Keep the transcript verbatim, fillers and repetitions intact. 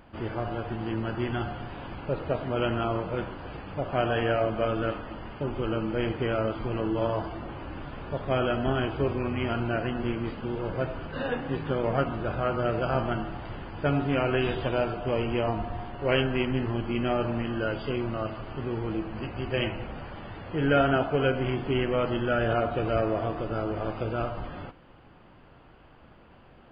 في حفلة بالمدينة فاستقبلنا أحد فقال يا أبا ذر قلت لبيك يا رسول الله فقال ما يسرني أن عندي مثل أحد مثل أحد هذا ذهبا تمضي علي ثلاثة أيام وعندي منه دينار إلا شيء أخذه لدين إلا أن أقول به في عباد الله هكذا وهكذا وهكذا